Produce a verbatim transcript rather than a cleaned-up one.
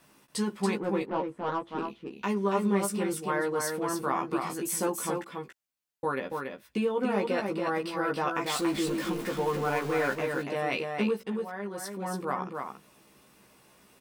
to the point where they felt slouchy. I love my Skims wireless form bra because it's so comfortable. Supportive. The older the older I get, the I get, more I care about actually being comfortable in what I wear every day. And with, and with wireless form bra.